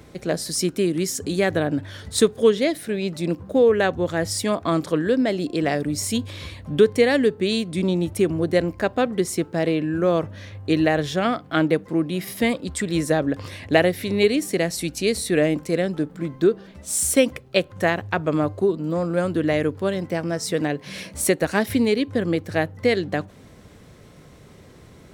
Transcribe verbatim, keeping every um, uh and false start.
avec la société russe Yadran. Ce projet, fruit d'une collaboration entre le Mali et la Russie, dotera le pays d'une unité moderne capable de séparer l'or et l'argent en des produits fins utilisables. La raffinerie sera située sur un terrain de plus de cinq hectares à Bamako, non loin de l'aéroport international. Cette raffinerie permettra-t-elle d'accompagner